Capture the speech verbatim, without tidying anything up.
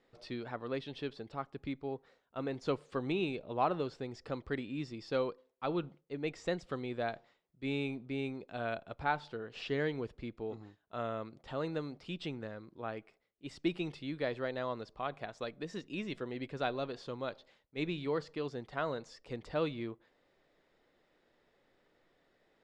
to have relationships and talk to people. Um, and so for me, a lot of those things come pretty easy. So I would, it makes sense for me that being, being a, a pastor, sharing with people, mm-hmm. um, telling them, teaching them, like speaking to you guys right now on this podcast, like this is easy for me because I love it so much. Maybe your skills and talents can tell you